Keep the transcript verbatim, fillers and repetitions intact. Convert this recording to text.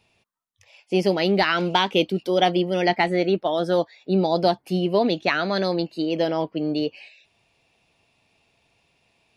insomma in gamba, che tuttora vivono la casa di riposo in modo attivo, mi chiamano, mi chiedono, quindi